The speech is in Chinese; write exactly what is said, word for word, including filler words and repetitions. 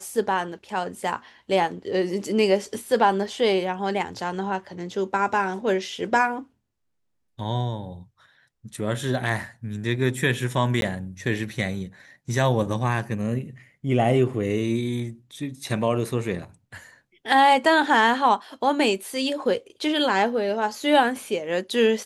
四磅的票价，两呃那个四磅的税，然后两张的话可能就八磅或者十磅。哦，主要是哎，你这个确实方便，确实便宜。你像我的话，可能一来一回，这钱包就缩水了。哎，但还好，我每次一回就是来回的话，虽然写着就是